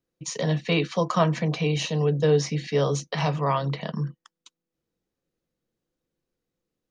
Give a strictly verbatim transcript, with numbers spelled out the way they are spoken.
in a fateful confrontation with those he feels have wronged him.